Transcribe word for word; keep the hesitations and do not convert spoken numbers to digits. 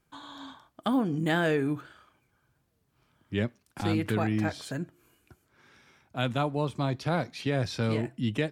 Oh, no. Yep. So and your twat is, tax then? Uh, that was my tax, yeah. So yeah. you get